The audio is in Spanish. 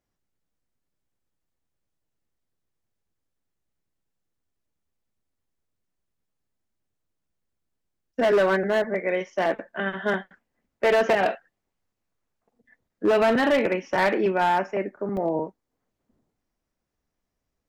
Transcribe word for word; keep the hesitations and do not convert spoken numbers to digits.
O sea, lo van a regresar, ajá. Pero, o sea, lo van a regresar y va a ser como